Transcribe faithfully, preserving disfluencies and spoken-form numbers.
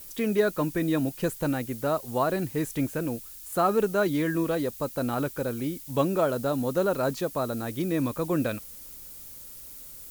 East India ಕಂಪನಿಯ ಮುಖ್ಯಸ್ಥನಾಗಿದ್ದ Warren ಹೇಸ್ಟಿಂಗ್ಸನು ಸಾವಿರದ ಏಳುನೂರ ಎಪ್ಪತ್ತ ನಾಲ್ಕರಲ್ಲಿ ಬಂಗಾಳದ ಮೊದಲ ರಾಜ್ಯಪಾಲನಾಗಿ ನೇಮಕಗೊಂಡನು.